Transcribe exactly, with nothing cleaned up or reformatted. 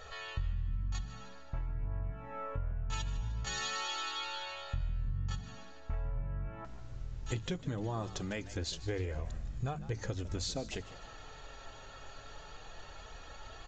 It took me a while to make this video, not because of the subject,